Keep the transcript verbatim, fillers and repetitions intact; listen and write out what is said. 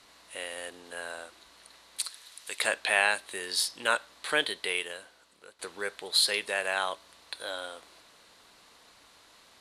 and uh, the cut path is not printed data, but the R I P will save that out uh,